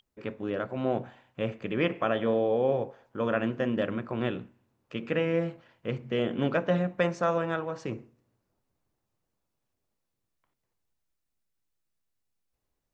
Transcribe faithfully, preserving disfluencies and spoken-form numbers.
que pudiera como escribir para yo lograr entenderme con él. ¿Qué crees? Este, ¿nunca te has pensado en algo así?